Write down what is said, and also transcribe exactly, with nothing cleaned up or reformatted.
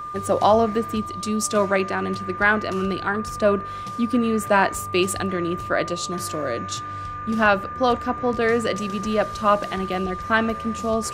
And so all of the seats do stow right down into the ground, and when they aren't stowed, you can use that space underneath for additional storage. You have pull-out cup holders, a D V D up top, and again, they're climate controlled.